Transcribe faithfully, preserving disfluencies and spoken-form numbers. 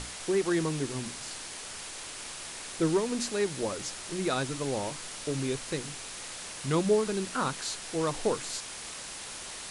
Slavery among the Romans. The Roman slave was, in the eyes of the law, only a thing, no more than an ox or a horse.